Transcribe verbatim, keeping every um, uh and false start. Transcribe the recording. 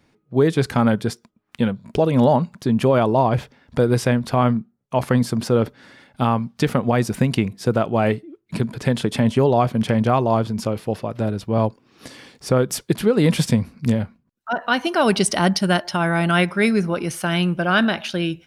we're just kind of just, you know, plodding along to enjoy our life, but at the same time offering some sort of um, different ways of thinking. So that way it can potentially change your life and change our lives and so forth like that as well. So it's it's really interesting. Yeah. I, I think I would just add to that, Tyrone. I agree with what you're saying, but I'm actually